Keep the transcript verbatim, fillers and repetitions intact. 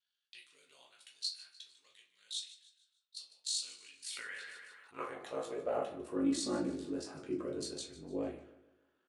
Dick rode on after this act of rugged mercy, somewhat sobered in spirit, looking closely about him for any sign of his less happy predecessor in the way.